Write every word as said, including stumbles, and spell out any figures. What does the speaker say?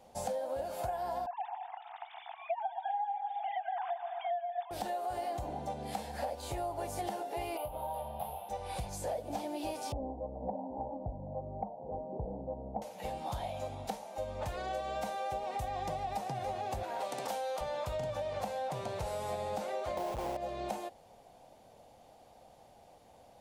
Хочу быть любимой с одним единственным. Ты мой.